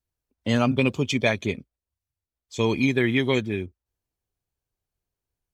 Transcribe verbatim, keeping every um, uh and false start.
and I'm going to put you back in. So either you're going to